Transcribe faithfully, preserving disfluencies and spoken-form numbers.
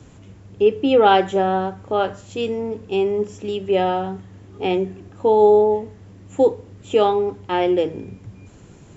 A P Rajah Constance and Choe Fook Cheong Alan